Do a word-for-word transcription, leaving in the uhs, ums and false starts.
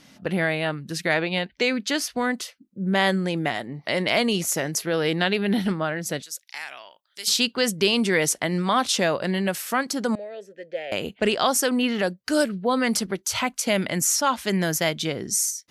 but here I am describing it. They just weren't manly men in any sense, really, not even in a modern sense, just at all. The Sheik was dangerous and macho and an affront to the morals of the day, but he also needed a good woman to protect him and soften those edges.